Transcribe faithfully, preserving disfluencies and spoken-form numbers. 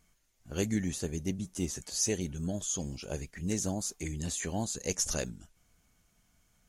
Régulus avait débité cette série de mensonges avec une aisance et une assurance extrêmes.